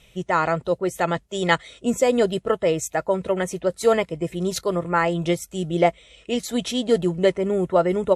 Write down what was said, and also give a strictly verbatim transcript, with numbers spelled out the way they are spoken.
di Taranto questa mattina, in segno di protesta contro una situazione che definiscono ormai ingestibile. Il suicidio di un detenuto avvenuto